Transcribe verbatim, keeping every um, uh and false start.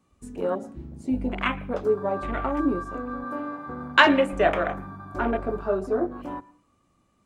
skills so you can accurately write your own music. I'm Miss Deborah. I'm a composer